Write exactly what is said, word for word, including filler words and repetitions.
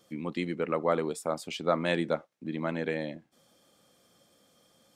i motivi per la quale questa società merita di rimanere